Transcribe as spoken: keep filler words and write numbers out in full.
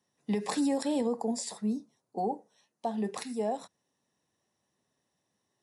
Le prieuré est reconstruit au par le prieur